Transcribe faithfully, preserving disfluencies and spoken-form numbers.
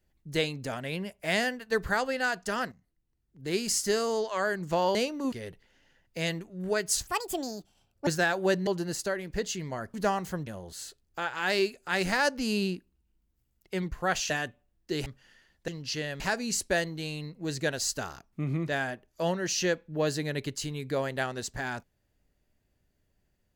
Dane Dunning, and they're probably not done. They still are involved. They moved it. And what's funny to me was that when in the starting pitching mark moved on from Mills, I, I I had the impression that the that Jim heavy spending was going to stop, mm-hmm. that ownership wasn't going to continue going down this path.